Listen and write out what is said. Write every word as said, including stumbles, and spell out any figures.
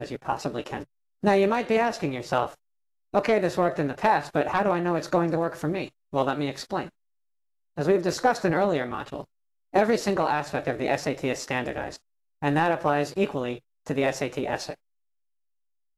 as you possibly can. Now you might be asking yourself, okay, this worked in the past, but how do I know it's going to work for me? Well, let me explain. As we've discussed in earlier modules, every single aspect of the S A T is standardized, and that applies equally to the S A T essay.